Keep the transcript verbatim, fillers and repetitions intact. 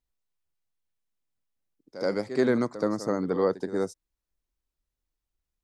طب احكي لي نكتة مثلا دلوقتي كده.